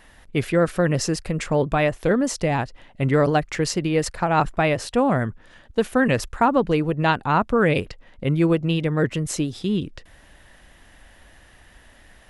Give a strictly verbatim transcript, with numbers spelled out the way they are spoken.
If your furnace is controlled by a thermostat and your electricity is cut off by a storm, the furnace probably would not operate, and you would need emergency heat.